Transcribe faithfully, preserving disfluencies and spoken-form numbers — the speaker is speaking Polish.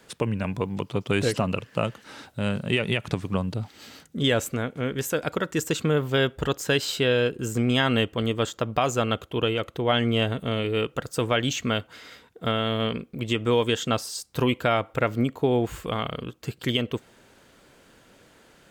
Wspominam, bo, bo to, to jest tak. standard, tak? Jak, jak to wygląda? Jasne. Wiesz co, akurat jesteśmy w procesie zmiany, ponieważ ta baza, na której aktualnie pracowaliśmy, gdzie było, wiesz, nas trójka prawników, tych klientów